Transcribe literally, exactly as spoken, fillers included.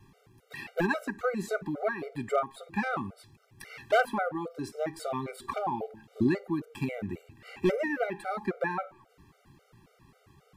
And that's a pretty simple way to drop some pounds. That's why I wrote this next song. It's called Liquid Candy. And in it I talk about